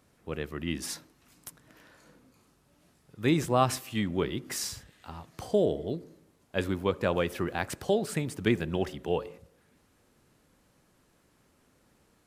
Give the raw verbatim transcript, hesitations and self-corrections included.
whatever it is. These last few weeks, uh, Paul, as we've worked our way through Acts, Paul seems to be the naughty boy.